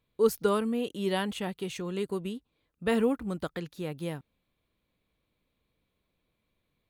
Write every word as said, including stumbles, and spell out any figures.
اس دور میں ایران شاہ کے شعلے کو بھی بہروٹ منتقل کیا گیا ۔